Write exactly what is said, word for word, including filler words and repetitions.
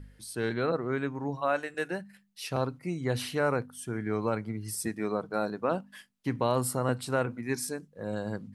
söylüyorlar. Öyle bir ruh halinde de şarkıyı yaşayarak söylüyorlar gibi hissediyorlar galiba. Ki bazı sanatçılar bilirsin